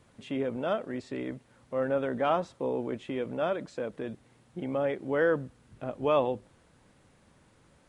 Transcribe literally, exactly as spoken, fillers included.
which ye have not received, or another gospel which ye have not accepted, ye might wear, uh, well,